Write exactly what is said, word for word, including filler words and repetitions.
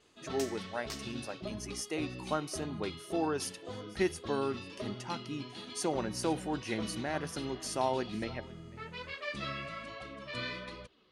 with ranked teams like N C State, Clemson, Wake Forest, Pittsburgh, Kentucky, so on and so forth. James Madison looks solid. You may have